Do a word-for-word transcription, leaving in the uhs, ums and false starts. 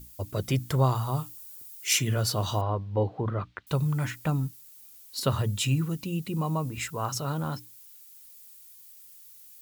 अपतित्वा शिरसः बहु रक्तं नष्टं। सः जीवति इति मम विश्वासः नास्ति।